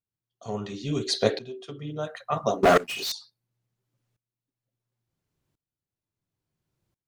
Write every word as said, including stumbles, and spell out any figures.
Only you expected it to be like other marriages.